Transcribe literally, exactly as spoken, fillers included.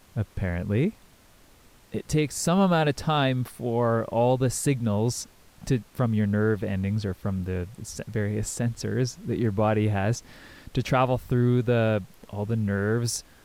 apparently, it takes some amount of time for all the signals to from your nerve endings or from the various sensors that your body has to travel through the all the nerves